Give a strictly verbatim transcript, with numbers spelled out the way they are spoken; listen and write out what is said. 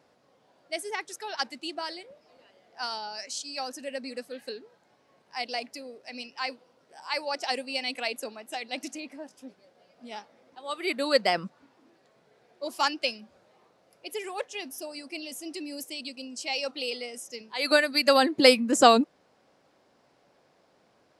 There's this actress called Aditi Balan. Uh, she also did a beautiful film. I'd like to, I mean, I I watch Aruvi and I cried so much, so I'd like to take her to, yeah. And what would you do with them? Oh, fun thing. It's a road trip, so you can listen to music, you can share your playlist. And are you going to be the one playing the song?